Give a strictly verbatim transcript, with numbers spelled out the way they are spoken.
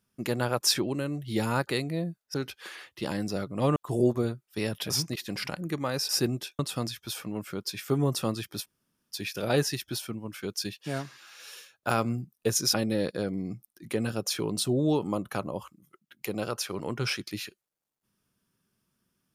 Generationen, Jahrgänge, die einen sagen, no, grobe Werte mhm. ist nicht in Stein gemeißelt, sind fünfundzwanzig bis fünfundvierzig, fünfundzwanzig bis fünfundvierzig, dreißig bis fünfundvierzig. Ja. Ähm, es ist eine ähm, Generation so, man kann auch Generationen unterschiedlich